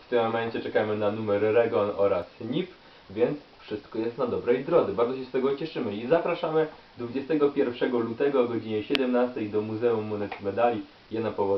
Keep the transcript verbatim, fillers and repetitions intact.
W tym momencie czekamy na numer REGON oraz N I P, więc wszystko jest na dobrej drodze. Bardzo się z tego cieszymy i zapraszamy dwudziestego pierwszego lutego o godzinie siedemnastej do Muzeum Monet i Medali Jana Pawła